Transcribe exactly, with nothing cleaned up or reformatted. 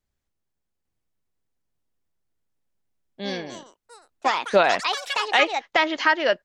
嗯，对对，哎，但是他这个，但是他这个